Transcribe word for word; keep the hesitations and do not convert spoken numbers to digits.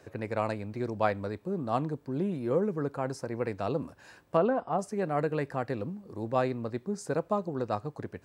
நிகரான இந்திய ரூபாயின் மதிப்பு நான்கு புள்ளி ஏழு விழுக்காடு சரிவடைந்தாலும் பல ஆசிய நாடுகளை காட்டிலும் ரூபாயின் மதிப்பு சிறப்பாக உள்ளதாக குறிப்பிட்டார்.